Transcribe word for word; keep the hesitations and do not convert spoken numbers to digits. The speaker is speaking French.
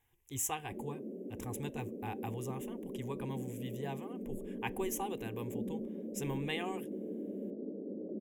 il sert à quoi? À transmettre à, à, à vos enfants pour qu'ils voient comment vous viviez avant? Pour, à quoi il sert votre album photo? C'est mon meilleur...